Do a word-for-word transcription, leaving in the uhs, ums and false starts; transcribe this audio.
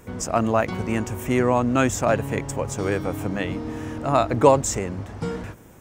It's unlike with the interferon, no side effects whatsoever for me. Uh, a godsend.